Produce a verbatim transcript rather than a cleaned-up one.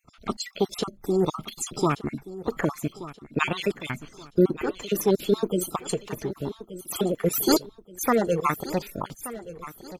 a ciò che ci attinge che si chiama le cose, la realtà, in tutti i suoi fini di sfaccettature, se così sono vedati per forza.